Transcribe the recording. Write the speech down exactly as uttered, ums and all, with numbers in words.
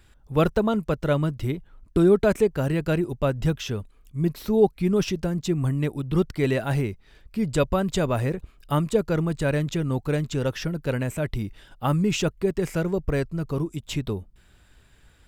वर्तमानपत्रामध्ये टोयोटाचे कार्यकारी उपाध्यक्ष मित्सुओ किनोशितांचे म्हणणे उद्धृत केले आहे की, जपानच्या बाहेर आमच्या कर्मचाऱ्यांच्या नोकऱ्यांचे रक्षण करण्यासाठी आम्ही शक्य ते सर्व प्रयत्न करू इच्छितो.